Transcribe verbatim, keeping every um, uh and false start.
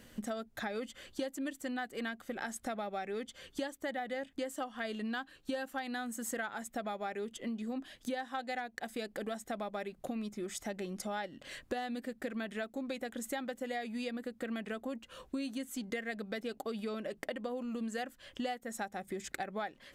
ተወካዮች የትምህርትና ጤና ክፍል አስተባባሪዎች ያስተዳደር የሰው ኃይልና የፋይናንስ ስራ አስተባባሪዎች እንዲሁም የሀገር አቀፍ የቅዱ አስተባባሪ ኮሚቴዎች ተገኝተዋል በምክክር መድረኩም ቤተክርስቲያን በተለያዩ የምክክር መድረኮች ውይይት ሲደረግበት የቆየውን እቅድ በሁሉም ዘርፍ ለተሳታፊዎች ቀርቧል